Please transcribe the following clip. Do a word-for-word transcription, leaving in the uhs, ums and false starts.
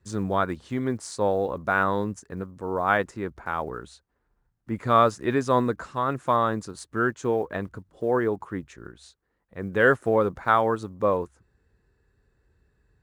reason why the human soul abounds in a variety of powers, because it is on the confines of spiritual and corporeal creatures, and therefore the powers of both